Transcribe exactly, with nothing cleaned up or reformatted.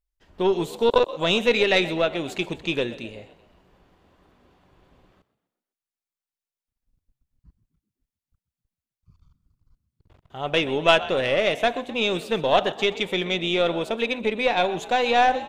तो उसको वहीं से रियलाइज हुआ कि उसकी खुद की गलती है। हाँ भाई वो बात तो है, ऐसा कुछ नहीं है, उसने बहुत अच्छी अच्छी फिल्में दी और वो सब, लेकिन फिर भी उसका यार